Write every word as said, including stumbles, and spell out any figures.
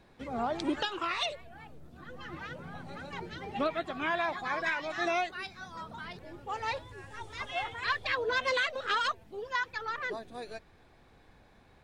อยู่ตั้งไฟรถก็จะมาแล้วขวางด่ารถไปเลยพอเลยเอาเจ้ารถอะไรมึงเอาเอาถุงรถเจ้ารถท่าน